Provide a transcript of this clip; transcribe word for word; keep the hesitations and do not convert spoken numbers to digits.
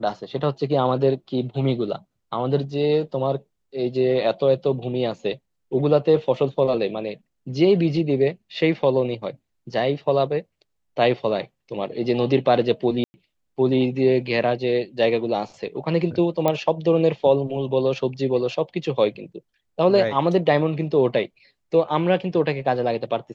আছে, সেটা হচ্ছে কি আমাদের কি ভূমিগুলা, আমাদের যে তোমার এই যে এত এত ভূমি আছে, ওগুলাতে ফসল ফলালে মানে যে বীজই দিবে সেই ফলনই হয়, যাই ফলাবে তাই ফলায়। তোমার এই যে নদীর পাড়ে যে পলি পলি দিয়ে ঘেরা যে জায়গাগুলো আছে, ওখানে কিন্তু তোমার সব ধরনের ফল মূল বলো সবজি বলো সবকিছু হয় কিন্তু। তাহলে রাইট। আমাদের ডায়মন্ড কিন্তু ওটাই। তো আমরা কিন্তু ওটাকে কাজে লাগাতে পারতেছি